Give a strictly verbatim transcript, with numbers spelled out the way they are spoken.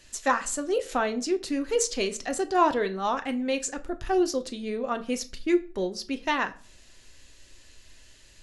Vasily finds you to his taste as a daughter-in-law and makes a proposal to you on his pupil's behalf.